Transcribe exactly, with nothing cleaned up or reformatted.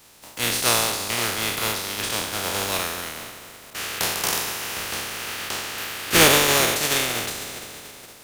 These, uh, newer vehicles, these don't have a whole lot of room.